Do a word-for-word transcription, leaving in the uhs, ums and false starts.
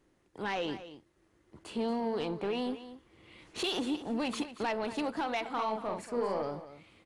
like two and three, she, she, which, like when she would come back home from school,